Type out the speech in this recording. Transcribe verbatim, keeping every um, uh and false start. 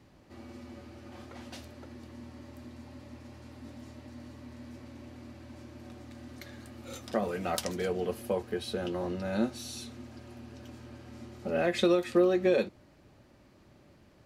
Probably not going to be able to focus in on this, but it actually looks really good.